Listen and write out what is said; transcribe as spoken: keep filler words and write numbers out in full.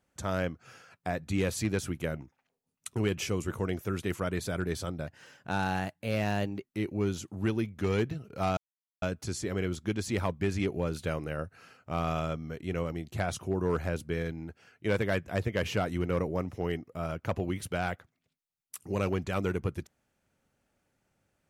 time at D S C this weekend. We had shows recording Thursday, Friday, Saturday, Sunday, uh, and it was really good uh, uh, to see. I mean, it was good to see how busy it was down there. Um, you know, I mean, Cass Corridor has been. You know, I think I, I think I shot you a note at one point uh, a couple weeks back when I went down there to put the